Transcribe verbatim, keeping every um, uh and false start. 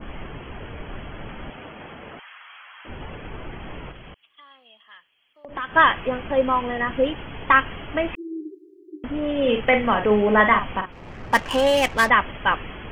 ใช่ค่ะตั๊กอะยังเคยมองเลยนะเฮ้ยตั๊กไม่ใช่ที่เป็นหมอดูระดับแบบประเทศระดับแบบ